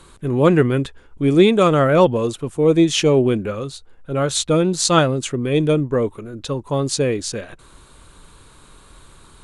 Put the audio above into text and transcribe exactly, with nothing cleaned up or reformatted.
In wonderment, we leaned on our elbows before these show windows, and our stunned silence remained unbroken until Conseil said,